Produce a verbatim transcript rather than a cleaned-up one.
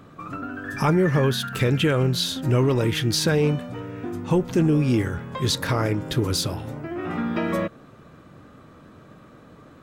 I'm your host, Ken Jones, no relation, saying, hope the new year is kind to us all.